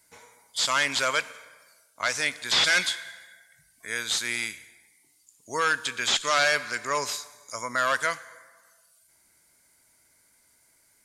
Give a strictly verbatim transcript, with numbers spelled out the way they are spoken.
signs of it. I think dissent is the word to describe the growth of America.